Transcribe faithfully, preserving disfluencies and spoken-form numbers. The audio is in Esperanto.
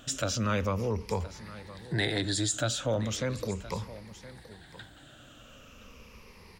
Estas naiva vulpo, ne existas homo sen culpo.